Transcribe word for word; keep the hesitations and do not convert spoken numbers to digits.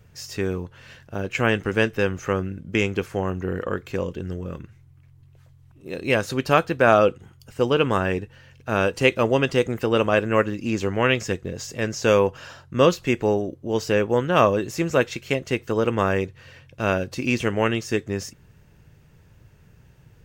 to uh, try and prevent them from being deformed or, or killed in the womb. Yeah, so we talked about thalidomide, uh, take a woman taking thalidomide in order to ease her morning sickness. And so most people will say, well, no, it seems like she can't take thalidomide uh, to ease her morning sickness